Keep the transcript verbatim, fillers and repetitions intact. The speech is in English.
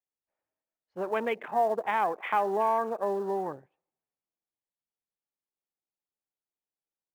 So that when they called out, "How long, O Lord?"